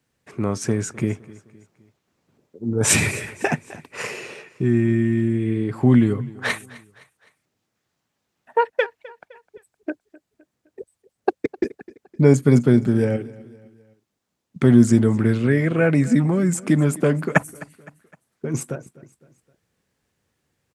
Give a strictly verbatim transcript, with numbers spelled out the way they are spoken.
No sé, es que... No sé. Eh, Julio. No, espera, espera, espera. A ver. Pero ese nombre es re rarísimo, es que no es tan... co- no está.